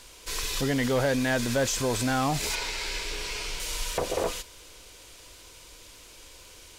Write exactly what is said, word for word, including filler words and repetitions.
We're going to go ahead and add the vegetables now.